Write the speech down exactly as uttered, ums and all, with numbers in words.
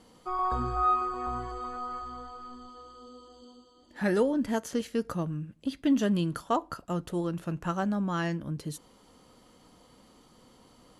Hallo und herzlich willkommen. Ich bin Janine Krock, Autorin von paranormalen und His